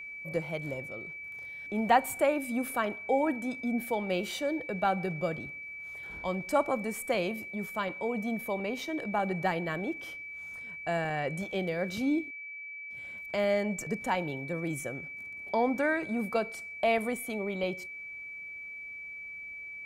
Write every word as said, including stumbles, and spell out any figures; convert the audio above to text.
the head level. In that stave, you find all the information about the body. On top of the stave, you find all the information about the dynamic, uh, the energy, and the timing, the rhythm. Under, you've got everything related